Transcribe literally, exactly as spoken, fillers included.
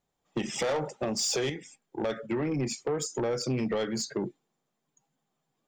He felt unsafe, like during his first lesson in driving school.